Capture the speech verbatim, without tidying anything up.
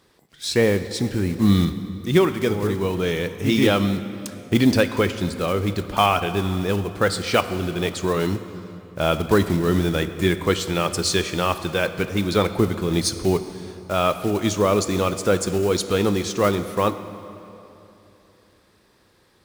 sad sympathy. Mm. He held it together pretty well there. He he, um, he didn't take questions though. He departed and all the press shuffled into the next room, uh, the briefing room, and then they did a question and answer session after that. But he was unequivocal in his support uh, for Israel, as the United States have always been on the Australian front.